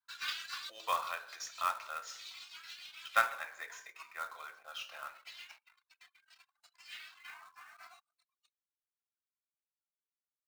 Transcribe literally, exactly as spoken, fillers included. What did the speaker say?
Oberhalb des Adlers stand ein sechseckiger goldener Stern.